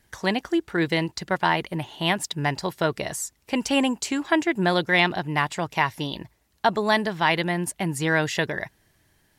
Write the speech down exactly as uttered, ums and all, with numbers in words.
clinically proven to provide enhanced mental focus, containing two hundred milligrams of natural caffeine, a blend of vitamins, and zero sugar.